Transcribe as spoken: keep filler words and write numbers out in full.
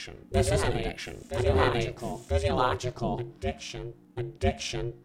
This is an addiction. Physiological. Physiological. Addiction. Addiction.